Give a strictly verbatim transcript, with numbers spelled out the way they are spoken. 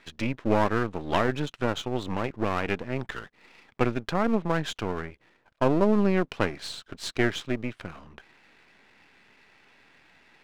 Deep water, the largest vessels might ride at anchor, but at the time of my story, a lonelier place could scarcely be found.